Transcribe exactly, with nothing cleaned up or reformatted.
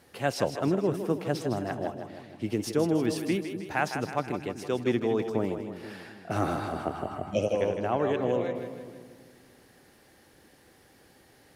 Kessel. I'm going to go with Phil Kessel on that one. He can still move his feet, pass the puck, and can still beat a goalie clean. Uh, okay, now we're getting a little...